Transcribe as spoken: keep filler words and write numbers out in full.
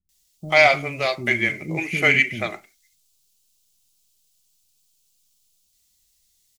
Hayatında affedilmez. Onu söyleyeyim sana.